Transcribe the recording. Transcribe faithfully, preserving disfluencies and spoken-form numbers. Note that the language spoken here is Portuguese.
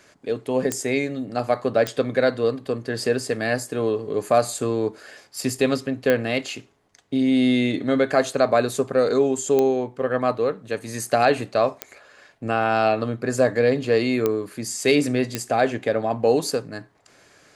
Eu tô recém na faculdade, tô me graduando, tô no terceiro semestre, eu, eu faço sistemas para internet e o meu mercado de trabalho, eu sou, pro- eu sou programador, já fiz estágio e tal, na, numa empresa grande aí, eu fiz seis meses de estágio, que era uma bolsa, né?